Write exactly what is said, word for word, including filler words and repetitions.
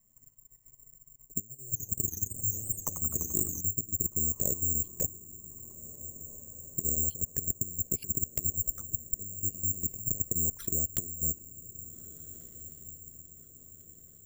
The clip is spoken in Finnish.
viisikymmentä ihmistä. Mielenosoittajat myös sytyttivät kauppoja ja muita rakennuksia tuleen.